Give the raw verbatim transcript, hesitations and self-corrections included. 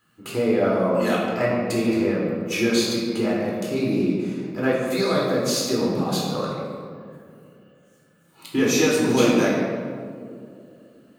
K O Yep. and date him just to get at Katie, and I feel like that's still a possibility. Yeah, she hasn't played that